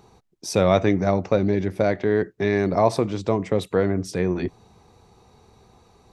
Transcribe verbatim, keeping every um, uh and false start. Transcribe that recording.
So I think that will play a major factor. And I also just don't trust Brandon Staley.